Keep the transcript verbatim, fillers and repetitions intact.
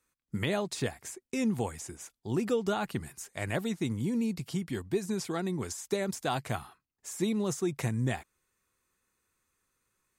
Mail checks, invoices, legal documents, and everything you need to keep your business running with Stamps dot com. Seamlessly connect.